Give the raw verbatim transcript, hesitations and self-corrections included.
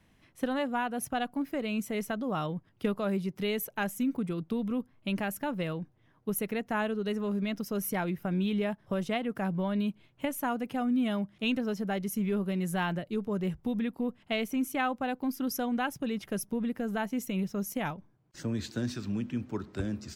serão levadas para a Conferência Estadual, que ocorre de três a cinco de outubro, em Cascavel. O secretário do Desenvolvimento Social e Família, Rogério Carboni, ressalta que a união entre a sociedade civil organizada e o poder público é essencial para a construção das políticas públicas da assistência social. São instâncias muito importantes